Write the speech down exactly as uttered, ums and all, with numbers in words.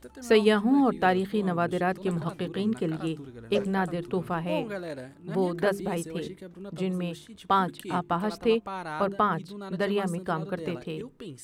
सयाहों और तारीख़ी नवादिरात के मुहक़्क़ीन के लिए एक नादिर तोहफ़ा है। वो दस भाई थे, जिनमें पाँच अपाहज थे और पाँच दरिया में काम करते थे।